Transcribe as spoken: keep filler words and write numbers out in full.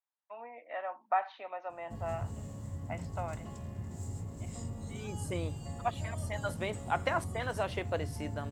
Era batia mais ou menos a a história. Sim, sim. Eu achei as cenas bem até as cenas eu achei parecida.